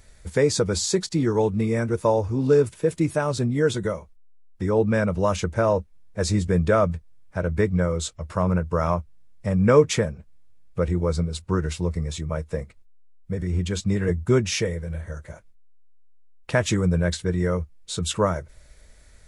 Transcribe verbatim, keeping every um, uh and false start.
The face of a sixty-year-old Neanderthal who lived fifty thousand years ago. The old man of La Chapelle, as he's been dubbed, had a big nose, a prominent brow, and no chin. But he wasn't as brutish looking as you might think. Maybe he just needed a good shave and a haircut. Catch you in the next video. Subscribe.